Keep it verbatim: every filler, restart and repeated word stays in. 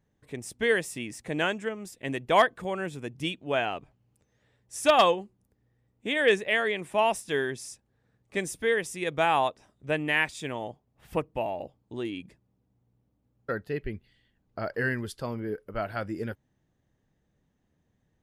conspiracies, conundrums, and the dark corners of the deep web. So, here is Arian Foster's conspiracy about the National Football League. Started taping, uh, Arian was telling me about how the N F L